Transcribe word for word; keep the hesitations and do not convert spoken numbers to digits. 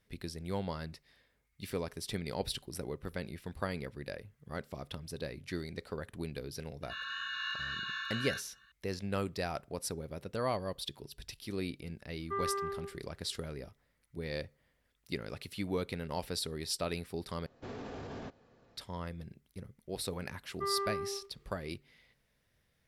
because in your mind, you feel like there's too many obstacles that would prevent you from praying every day, right? Five times a day during the correct windows and all that. Um, and yes, there's no doubt whatsoever that there are obstacles, particularly in a Western country like Australia, where, you know, like if you work in an office or you're studying full-time time and, you know, also an actual space to pray,